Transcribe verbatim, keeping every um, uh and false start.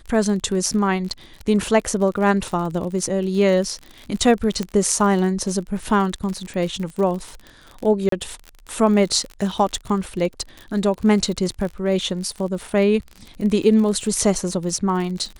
present to his mind, the inflexible grandfather of his early years, interpreted this silence as a profound concentration of wrath, augured f- from it a hot conflict, and augmented his preparations for the fray in the inmost recesses of his mind.